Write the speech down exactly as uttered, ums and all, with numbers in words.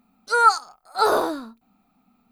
Ugh, ugh.